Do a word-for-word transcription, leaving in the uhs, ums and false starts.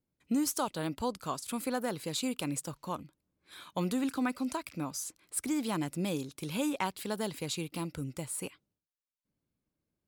Nu startar en podcast från Philadelphia kyrkan i Stockholm. Om du vill komma i kontakt med oss, skriv gärna ett mejl till hej at philadelphia kyrkan punkt se.